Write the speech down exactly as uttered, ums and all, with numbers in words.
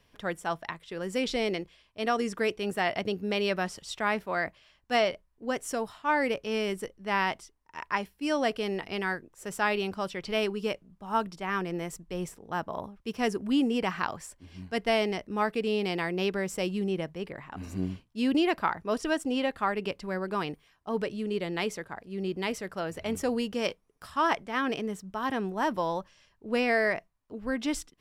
towards self-actualization and, and all these great things that I think many of us strive for. But what's so hard is that I feel like in, in our society and culture today, we get bogged down in this base level because we need a house. Mm-hmm. But then marketing and our neighbors say, you need a bigger house. Mm-hmm. You need a car. Most of us need a car to get to where we're going. Oh, but you need a nicer car. You need nicer clothes. Mm-hmm. And so we get caught down in this bottom level where we're just